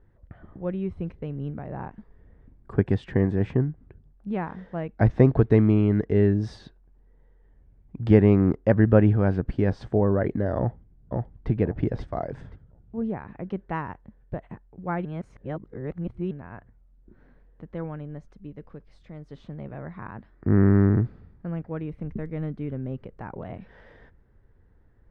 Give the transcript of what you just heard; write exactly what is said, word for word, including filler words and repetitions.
What do you think they mean by that? Quickest transition? Yeah, like... I think what they mean is getting everybody who has a P S four right now to get a P S five. Well, yeah, I get that. But why do you think that? That they're wanting this to be the quickest transition they've ever had? Mm. And, like, what do you think they're going to do to make it that way?